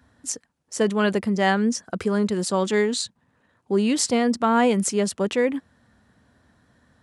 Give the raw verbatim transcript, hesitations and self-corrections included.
said one of the condemned, appealing to the soldiers. "Will you stand by and see us butchered?"